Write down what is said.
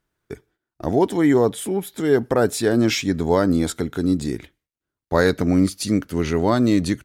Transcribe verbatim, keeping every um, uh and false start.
А вот в ее отсутствие протянешь едва несколько недель. Поэтому инстинкт выживания диктует